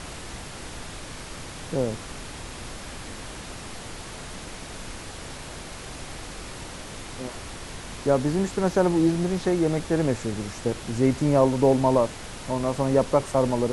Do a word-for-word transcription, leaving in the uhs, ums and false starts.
Evet. Ya bizim işte mesela bu İzmir'in şey yemekleri meşhurdur işte. Zeytinyağlı dolmalar. Ondan sonra yaprak sarmaları.